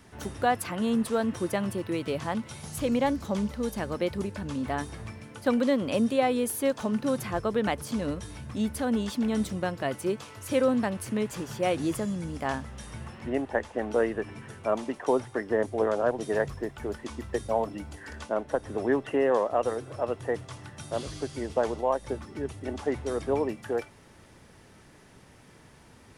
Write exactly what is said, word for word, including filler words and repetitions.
국가 장애인 지원 보장 제도에 대한 세밀한 검토 작업에 돌입합니다. 정부는 엔디아이에스 검토 작업을 마친 후 이천이십 년 중반까지 새로운 방침을 제시할 예정입니다. The impact can be that um, because, for example, we're unable to get access to assistive technology um, such as a wheelchair or other other tech um, as quickly as they would like, it impede their ability to